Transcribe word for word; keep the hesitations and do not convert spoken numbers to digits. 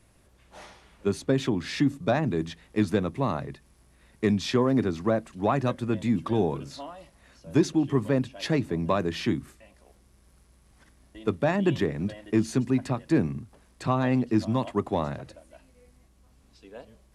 The special Schoof bandage is then applied, ensuring it is wrapped right up to the dew claws. This will prevent chafing by the Schoof. The bandage end is simply tucked in. Tying is not required.